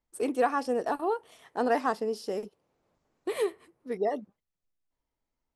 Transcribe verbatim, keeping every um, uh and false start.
بس انتي رايحة عشان القهوة، انا رايحة عشان الشاي. بجد.